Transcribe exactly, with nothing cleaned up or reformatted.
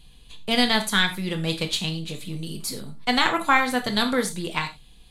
in enough time for you to make a change if you need to. And that requires that the numbers be accurate.